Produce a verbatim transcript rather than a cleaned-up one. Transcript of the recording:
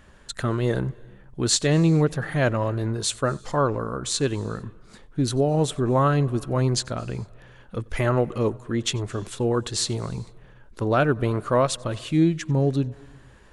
come in, was standing with her hat on in this front parlor or sitting room, whose walls were lined with wainscoting of paneled oak reaching from floor to ceiling, the latter being crossed by huge molded